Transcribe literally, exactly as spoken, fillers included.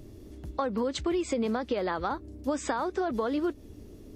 और भोजपुरी सिनेमा के अलावा वो साउथ और बॉलीवुड